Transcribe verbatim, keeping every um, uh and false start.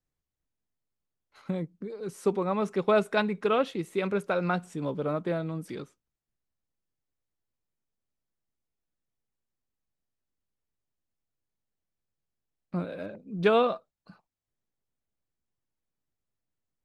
Supongamos que juegas Candy Crush y siempre está al máximo, pero no tiene anuncios. Eh, yo,